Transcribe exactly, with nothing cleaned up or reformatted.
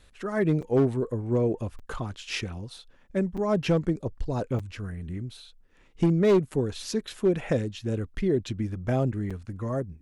striding over a row of conch shells and broad-jumping a plot of geraniums, he made for a six-foot hedge that appeared to be the boundary of the garden.